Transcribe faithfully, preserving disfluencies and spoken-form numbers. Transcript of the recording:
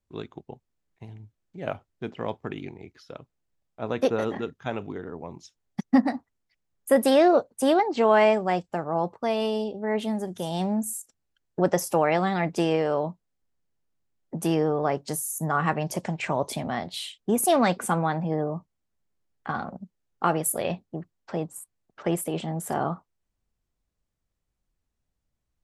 really cool. And yeah, they're all pretty unique. So I like the, the kind of weirder ones. So do you do you enjoy like the role play versions of games with the storyline, or do you do you like just not having to control too much? You seem like someone who um obviously you've played PlayStation, so